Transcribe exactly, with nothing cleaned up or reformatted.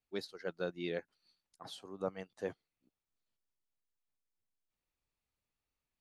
questo c'è da dire, assolutamente.